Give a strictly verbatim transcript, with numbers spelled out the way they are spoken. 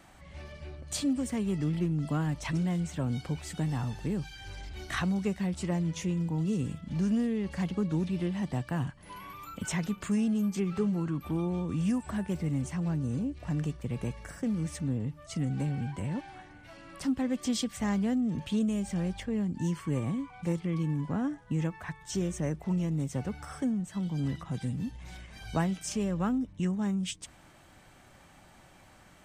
친구 사이의 놀림과 장난스러운 복수가 나오고요. 감옥에 갈 줄 안 주인공이 눈을 가리고 놀이를 하다가 자기 부인인 줄도 모르고 유혹하게 되는 상황이 관객들에게 큰 웃음을 주는 내용인데요. 천팔백칠십사 년 빈에서의 초연 이후에 베를린과 유럽 각지에서의 공연에서도 큰 성공을 거둔 왈츠의 왕 요한 슈트